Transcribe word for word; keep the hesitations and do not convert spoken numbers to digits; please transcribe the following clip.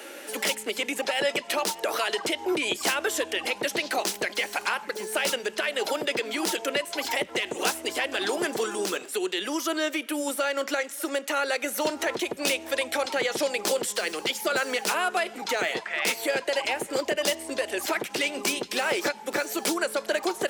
Du kriegst mich in diese Bälle getoppt, doch alle Titten, die ich habe, schütteln hektisch den Kopf. Dank der veratmeten Zeilen wird deine Runde gemutet. Du nennst mich fett, denn du hast nicht einmal Lungenvolumen. So delusional wie du sein und leinst zu mentaler Gesundheit kicken legt für den Konter ja schon den Grundstein. Und ich soll an mir arbeiten, geil. Okay. Ich höre deine ersten und deine letzten Battles, fuck, klingen die gleich. Du kannst so tun, als ob deine Kunst